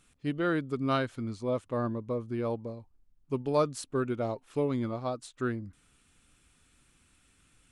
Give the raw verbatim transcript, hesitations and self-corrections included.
He buried the knife in his left arm above the elbow. The blood spurted out, flowing in a hot stream.